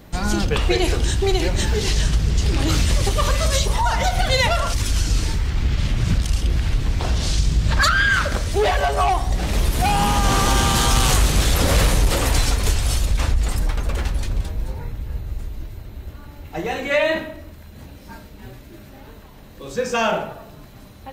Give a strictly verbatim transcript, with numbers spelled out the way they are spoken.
Ah, sí, perfecto. Mire, mire, mire. Mire. ¡Ah! ¡Cuidado, no! ¿Hay alguien? Don César.